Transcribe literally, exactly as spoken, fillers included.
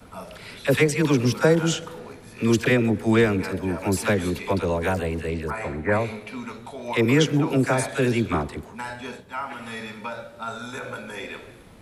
A freguesia dos Mosteiros, no extremo poente do concelho de Ponta Delgada e da ilha de São Miguel, é mesmo um caso paradigmático.